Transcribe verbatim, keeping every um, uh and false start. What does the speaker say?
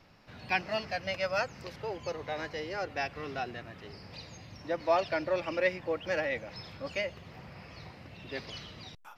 Control करने के बाद उसको ऊपर उठाना चाहिए और बैक रोल डाल देना चाहिए, जब बॉल कंट्रोल हमारे ही कोर्ट में रहेगा। ओके, देखो